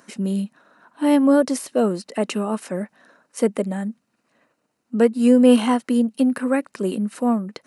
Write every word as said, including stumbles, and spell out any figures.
me, I am well disposed at your offer," said the nun. "But you may have been incorrectly informed.